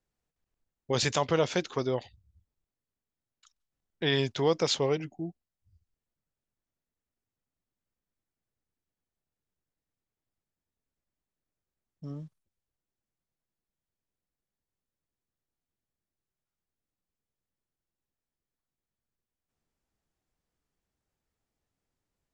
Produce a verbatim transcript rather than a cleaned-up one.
Ouais, c'était un peu la fête, quoi, dehors. Et toi, ta soirée, du coup? Hmm.